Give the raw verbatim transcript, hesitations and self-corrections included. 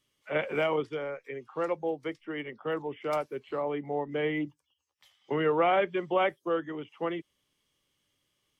uh, that was a, an incredible victory, an incredible shot that Charlie Moore made. When we arrived in Blacksburg, it was twenty.